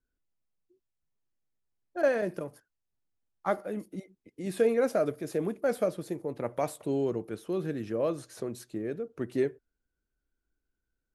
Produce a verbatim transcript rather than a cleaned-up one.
É, então. A- e- e- Isso é engraçado, porque assim, é muito mais fácil você encontrar pastor ou pessoas religiosas que são de esquerda, porque